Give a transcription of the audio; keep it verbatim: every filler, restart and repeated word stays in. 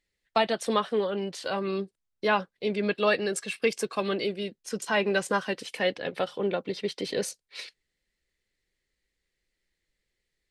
weiterzumachen und, ähm, ja, irgendwie mit Leuten ins Gespräch zu kommen und irgendwie zu zeigen, dass Nachhaltigkeit einfach unglaublich wichtig ist.